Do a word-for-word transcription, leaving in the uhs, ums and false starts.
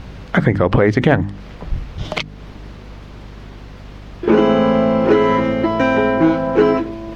I think I'll play it again.